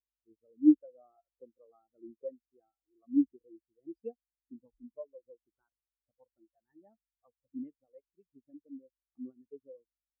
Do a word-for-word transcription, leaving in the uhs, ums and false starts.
des de la lluita de, contra la delinqüència i la multireincidència, fins al control dels autocars que porten canalla, els patinets elèctrics, ho fem també amb la neteja dels